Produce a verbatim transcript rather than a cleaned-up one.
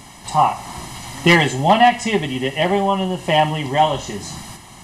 taught. There is one activity that everyone in the family relishes.